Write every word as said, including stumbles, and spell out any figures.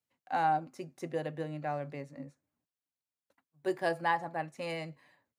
um, to, to build a billion dollar business. Because nine times out of ten,